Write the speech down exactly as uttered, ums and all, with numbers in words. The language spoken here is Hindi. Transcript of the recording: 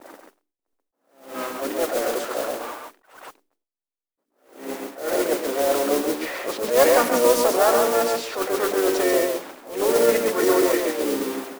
छोटे छोटे जैसे